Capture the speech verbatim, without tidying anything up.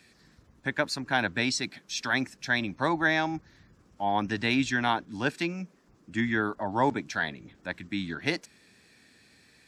pick up some kind of basic strength training program. On the days you're not lifting, do your aerobic training. That could be your HIIT.